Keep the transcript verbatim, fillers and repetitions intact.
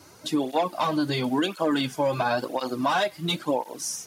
to work under the wrinkly format was Mike Nichols.